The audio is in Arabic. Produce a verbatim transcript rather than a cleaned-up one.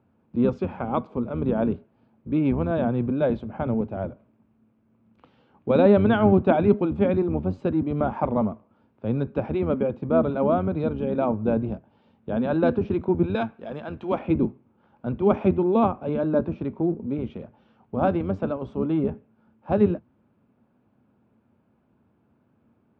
ليصح عطف الأمر عليه به هنا يعني بالله سبحانه وتعالى. ولا يمنعه تعليق الفعل المفسر بما حرم، فإن التحريم باعتبار الأوامر يرجع إلى أضدادها، يعني ألا تشركوا بالله يعني أن توحدوا، أن توحدوا الله أي ألا تشركوا به شيئا. وهذه مسألة أصولية، هل